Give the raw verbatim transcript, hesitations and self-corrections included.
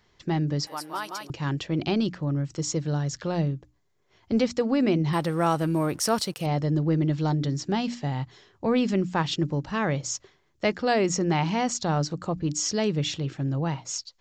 members one might encounter in any corner of the civilized globe. And if the women had a rather more exotic air than the women of London's Mayfair, or even fashionable Paris, their clothes and their hairstyles were copied slavishly from the West.